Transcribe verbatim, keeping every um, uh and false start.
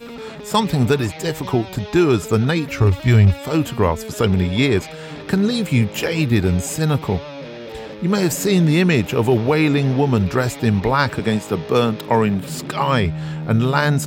Something that is difficult to do, as the nature of viewing photographs for so many years can leave you jaded and cynical. You may have seen the image of a wailing woman dressed in black against a burnt orange sky and landscape